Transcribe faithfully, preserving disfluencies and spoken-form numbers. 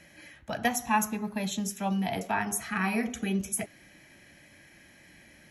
But this past paper questions from the Advanced Higher twenty-six